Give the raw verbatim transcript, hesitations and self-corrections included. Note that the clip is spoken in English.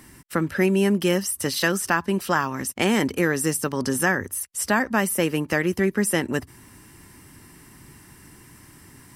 From premium gifts to show-stopping flowers and irresistible desserts, start by saving thirty-three percent with